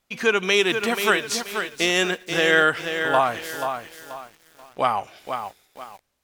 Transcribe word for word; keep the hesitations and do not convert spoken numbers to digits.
He could have made a difference in their life. Wow, wow, wow.